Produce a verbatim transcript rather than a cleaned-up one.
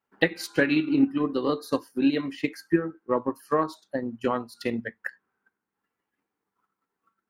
Texts studied include the works of William Shakespeare, Robert Frost, and John Steinbeck.